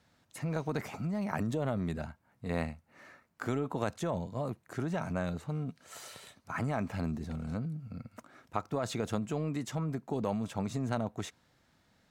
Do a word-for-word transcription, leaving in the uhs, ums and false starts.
생각보다 굉장히 안전합니다. 예. 그럴 것 같죠? 어, 그러지 않아요. 손 많이 안 타는데 저는. 음. 박도아 씨가 전 쫑디 처음 듣고 너무 정신사납고